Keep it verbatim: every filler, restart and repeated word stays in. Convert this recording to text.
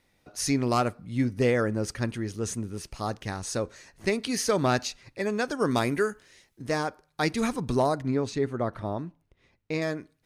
seen a lot of you there in those countries listen to this podcast. So thank you so much. And another reminder that I do have a blog, neil schaefer dot com. And